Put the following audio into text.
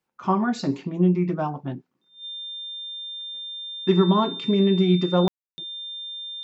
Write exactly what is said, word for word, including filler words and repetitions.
Commerce and Community Development. The Vermont Community Development